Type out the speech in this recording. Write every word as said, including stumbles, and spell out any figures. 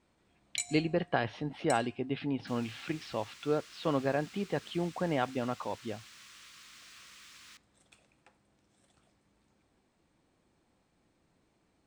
Le libertà essenziali che definiscono il free software sono garantite a chiunque ne abbia una copia.